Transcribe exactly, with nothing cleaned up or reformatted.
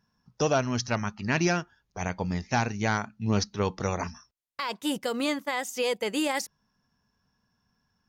toda nuestra maquinaria para comenzar ya nuestro programa. Aquí comienza Siete Días